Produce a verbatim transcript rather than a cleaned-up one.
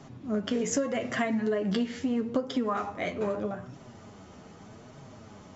Okay, so that kind of like give you, perk you up at work lah.